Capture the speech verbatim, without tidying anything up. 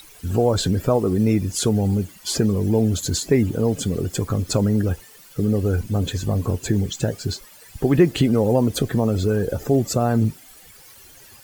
voice, and we felt that we needed someone with similar lungs to Steve, and ultimately we took on Tom Ingley from another Manchester band called Too Much Texas. But we did keep Noel on. We took him on as a, a full-time